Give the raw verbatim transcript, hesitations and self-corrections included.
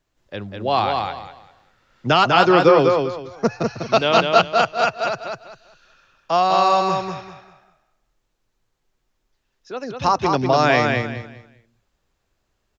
And, and why? why? Not, Not either, either of those. Of those. no, no. Um, so nothing's, nothing's popping, popping to mind. mind.